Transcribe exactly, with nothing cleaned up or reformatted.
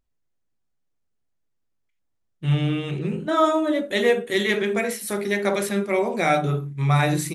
Hum, não, ele, ele, é- ele é bem parecido, só que ele acaba sendo prolongado. Mas, assim,